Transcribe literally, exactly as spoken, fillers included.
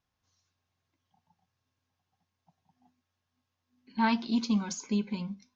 Like eating or sleeping.